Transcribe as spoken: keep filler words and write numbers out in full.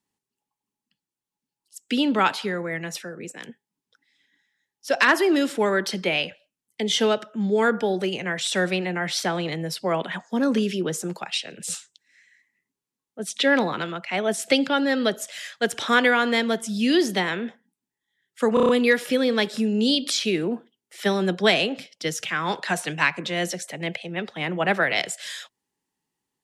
It's being brought to your awareness for a reason. So as we move forward today and show up more boldly in our serving and our selling in this world, I want to leave you with some questions. Let's journal on them, okay? Let's think on them. Let's let's ponder on them. Let's use them for when you're feeling like you need to fill in the blank, discount, custom packages, extended payment plan, whatever it is.